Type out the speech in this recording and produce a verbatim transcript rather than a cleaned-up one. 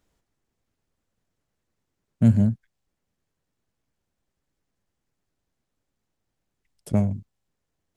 Hı hı. Tamam.